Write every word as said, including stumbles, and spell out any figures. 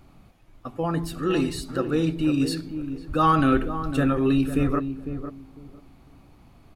Upon its release, the Way Tea is garnered generally favorable.